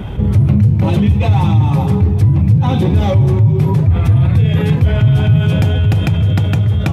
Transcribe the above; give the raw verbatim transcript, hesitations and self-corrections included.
Alida, Alida.